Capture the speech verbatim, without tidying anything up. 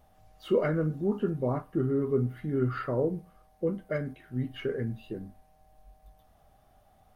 Zu einem guten Bad gehören viel Schaum und ein Quietscheentchen.